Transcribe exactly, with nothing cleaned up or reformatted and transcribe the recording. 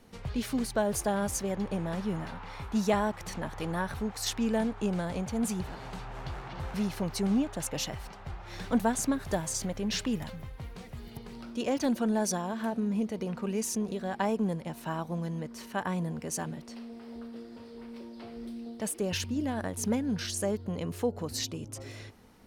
Die Fußballstars werden immer jünger. Die Jagd nach den Nachwuchsspielern immer intensiver. Wie funktioniert das Geschäft? Und was macht das mit den Spielern? Die Eltern von Lazar haben hinter den Kulissen ihre eigenen Erfahrungen mit Vereinen gesammelt. Dass der Spieler als Mensch selten im Fokus steht,